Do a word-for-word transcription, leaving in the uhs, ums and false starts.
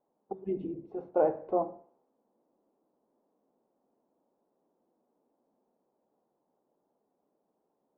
Amicizia, stretto.